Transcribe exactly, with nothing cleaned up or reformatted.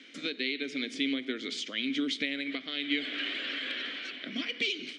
to the day, doesn't it seem like there's a stranger standing behind you? Am I being